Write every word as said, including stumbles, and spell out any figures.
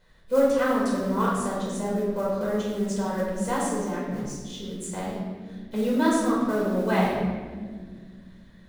"Your talents are not such as every poor clergyman's daughter possesses, Agnes," she would say, "and you must not throw them away.